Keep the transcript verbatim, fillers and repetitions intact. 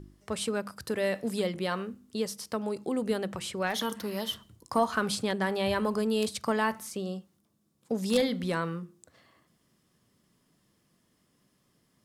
posiłek, który uwielbiam. Jest to mój ulubiony posiłek. Żartujesz? Kocham śniadania, ja mogę nie jeść kolacji. Uwielbiam.